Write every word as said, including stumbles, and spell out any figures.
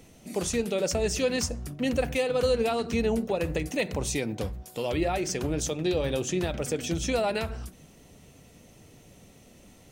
por ciento de las adhesiones, mientras que Álvaro Delgado tiene un cuarenta y tres por ciento. Todavía hay, según el sondeo de la usina de Percepción Ciudadana,